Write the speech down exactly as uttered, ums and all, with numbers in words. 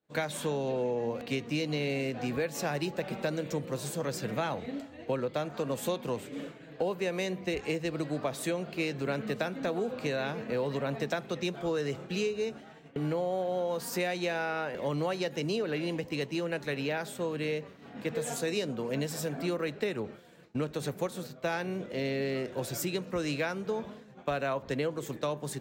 Caso que tiene diversas aristas que están dentro de un proceso reservado. Por lo tanto, nosotros, obviamente, es de preocupación que durante tanta búsqueda eh, o durante tanto tiempo de despliegue no se haya o no haya tenido la línea investigativa una claridad sobre qué está sucediendo. En ese sentido, reitero, nuestros esfuerzos están eh, o se siguen prodigando para obtener un resultado positivo.